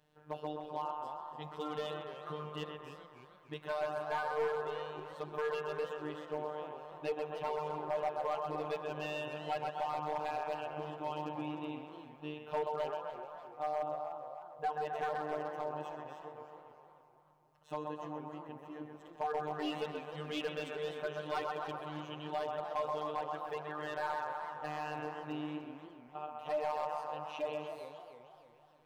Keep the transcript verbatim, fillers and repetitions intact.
the whole plot, including who did it, because that would be subverting the mystery story. They would tell you right up front who the victim is and when the crime will happen and who's going to be the, the culprit. Uh, that would be a terrible way to tell a mystery story, so that you wouldn't be confused. Part of the reason you read a mystery is because you like the confusion, you like the puzzle, you like to figure it out, and the uh, chaos and chase